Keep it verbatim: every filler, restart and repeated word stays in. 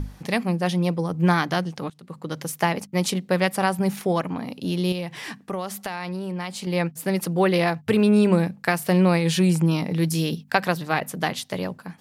интернет, у них даже не было дна, да, для того, чтобы их куда-то ставить. Начали появляться разные формы, или просто они начали становиться более применимы к остальной жизни людей. Как развивается дальше тарелка?